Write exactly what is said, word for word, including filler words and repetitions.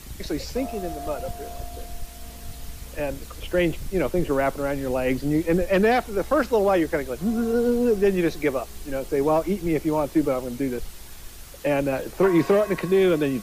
actually sinking in the mud up here like this. And strange, you know, things are wrapping around your legs, and you, and and after the first little while, you're kind of going, then you just give up, you know, say, well, eat me if you want to, but I'm going to do this. And uh, th you throw it in the canoe, and then you